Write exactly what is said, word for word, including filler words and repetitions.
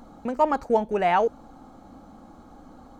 มึงต้องมาทวงกูแล้ว